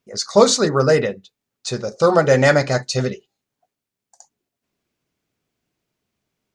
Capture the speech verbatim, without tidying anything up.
is closely related to the thermodynamic activity.